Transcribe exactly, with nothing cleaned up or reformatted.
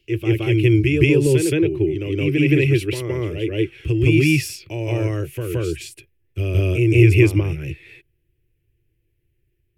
If, if I, can I can be a little, little cynical, cynical, you know, you know even, even in his response, response right? Police, police are first uh, in, in his, his mind. mind.